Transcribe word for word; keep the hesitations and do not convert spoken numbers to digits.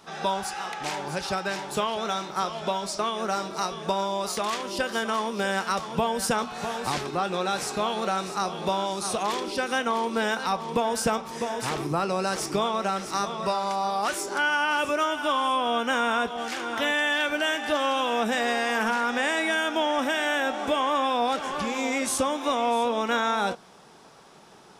عباس ماه شب تارم عباس دارم عباس عاشق نام عباسم اول الاسکارم عباس عاشق نام عباسم اول الاسکارم عباس ابروانت قبلگاه همه محبان گیسوانت